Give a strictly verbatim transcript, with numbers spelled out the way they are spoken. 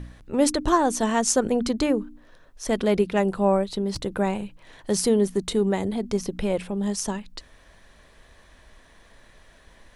"Mister Palliser has something to do," said Lady Glencora to Mister Grey, as soon as the two men had disappeared from her sight.